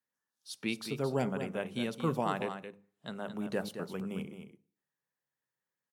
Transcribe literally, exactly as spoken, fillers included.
speaks of the remedy that he has provided and that we desperately need.